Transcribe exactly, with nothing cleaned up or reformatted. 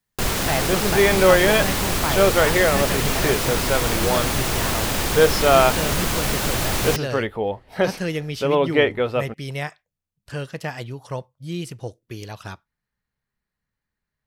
This is the indoor unit. It shows right here, I don't know if you can see it, it says seventy-one. This, uh, this is pretty cool. The little gate goes up. ในปีนี้เธอก็จะอายุครบยี่สิบหกปีแล้วครับ